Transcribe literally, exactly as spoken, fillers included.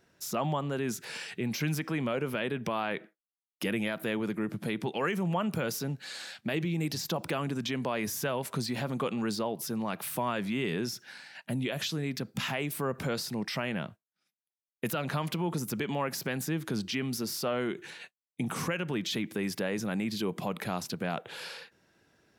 someone that is intrinsically motivated by getting out there with a group of people, or even one person. Maybe you need to stop going to the gym by yourself because you haven't gotten results in like five years and you actually need to pay for a personal trainer. It's uncomfortable because it's a bit more expensive because gyms are so incredibly cheap these days, and I need to do a podcast about